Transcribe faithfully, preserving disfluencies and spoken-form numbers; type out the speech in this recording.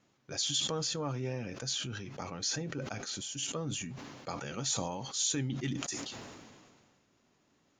La suspension arrière est assurée par un simple axe suspendu par des ressorts semi-elliptiques.